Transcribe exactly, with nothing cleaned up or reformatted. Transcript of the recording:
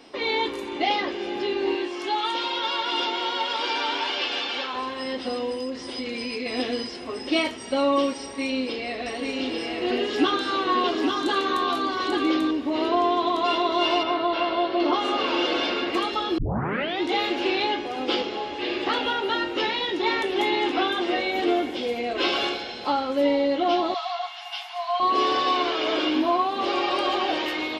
Those tears, forget those fears. Smile, smile, you won't. Come on, friend, and give a little. Come on, my friend, and live a little, give a little more.